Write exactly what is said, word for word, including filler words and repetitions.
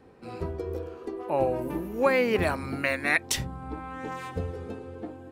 Oh, wait a minute.